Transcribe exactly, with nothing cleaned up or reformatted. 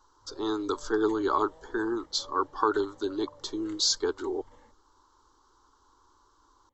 and The Fairly Odd Parents are part of the Nicktoons schedule.